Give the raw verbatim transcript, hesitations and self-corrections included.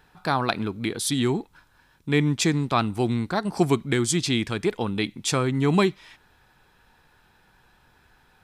cao lạnh lục địa suy yếu, nên trên toàn vùng các khu vực đều duy trì thời tiết ổn định, trời nhiều mây.